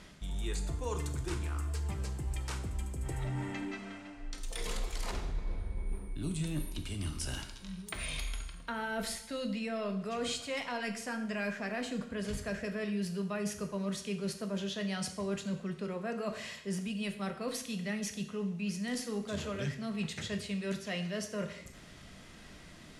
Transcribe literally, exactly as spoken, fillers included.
Jest Port Gdynia. Ludzie i pieniądze. A w studio goście Aleksandra Harasiuk, prezeska Hevelius Dubajsko-Pomorskiego Stowarzyszenia Społeczno-Kulturowego, Zbigniew Markowski, Gdański Klub Biznesu, Łukasz Olechnowicz, przedsiębiorca, inwestor.